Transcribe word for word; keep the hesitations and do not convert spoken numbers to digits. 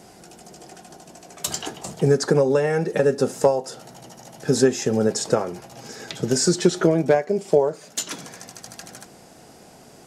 And it's going to land at a default position when it's done. So this is just going back and forth.